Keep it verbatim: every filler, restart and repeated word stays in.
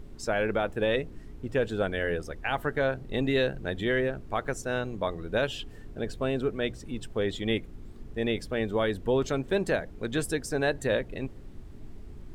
excited about today. He touches on areas like Africa, India, Nigeria, Pakistan, Bangladesh, and explains what makes each place unique. Then he explains why he's bullish on fintech, logistics, and edtech, and